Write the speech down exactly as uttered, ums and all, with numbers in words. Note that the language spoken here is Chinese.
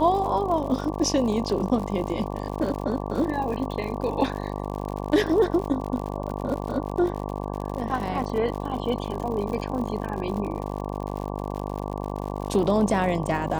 哦，是你主动贴点。对啊，我是舔狗。大大学大学舔到了一个超级大美女，主动加人家的。